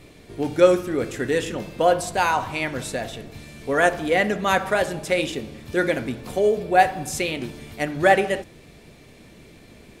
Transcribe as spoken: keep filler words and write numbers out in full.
We'll go through a traditional Bud-style hammer session, where at the end of my presentation, they're going to be cold, wet, and sandy, and ready to